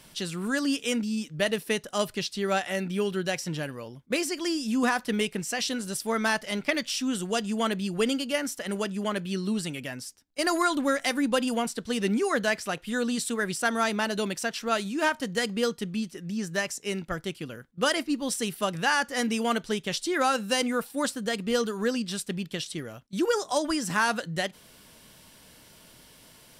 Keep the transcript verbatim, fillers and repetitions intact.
which is really in the benefit of Kashtira and the older decks in general. Basically, you have to make concessions this format and kind of choose what you want to be winning against and what you want to be losing against. In a world where everybody wants to play the newer decks like Purely, Super Heavy Samurai, Mana Dome, et cetera, you have to deck build to beat these decks in particular. But if people say fuck that and they want to play Kashtira, then you're forced to deck build really just to beat Kashtira. You will always have deck